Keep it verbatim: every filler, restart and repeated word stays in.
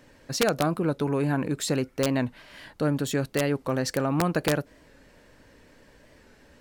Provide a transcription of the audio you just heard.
Sieltä on kyllä tullut ihan yksiselitteinen. Toimitusjohtaja Jukka Leskellä on monta kertaa